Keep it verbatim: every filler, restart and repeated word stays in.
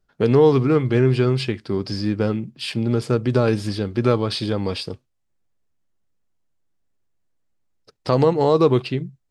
Ve ne oldu biliyor musun? Benim canım çekti o diziyi. Ben şimdi mesela bir daha izleyeceğim. Bir daha başlayacağım baştan. Tamam, ona da bakayım.